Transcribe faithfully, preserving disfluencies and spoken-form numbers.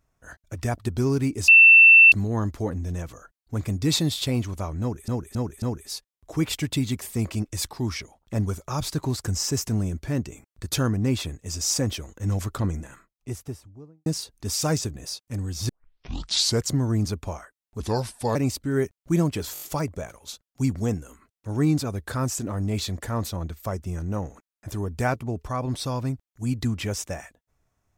Adaptability is more important than ever. When conditions change without notice, notice, notice, notice, quick strategic thinking is crucial. And with obstacles consistently impending, determination is essential in overcoming them. It's this willingness, decisiveness, and resilience that sets Marines apart. With our fighting spirit, we don't just fight battles, we win them. Marines are the constant our nation counts on to fight the unknown. And through adaptable problem solving, we do just that.